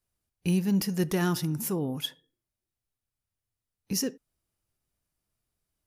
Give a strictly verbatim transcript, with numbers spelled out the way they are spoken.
even to the doubting thought, is it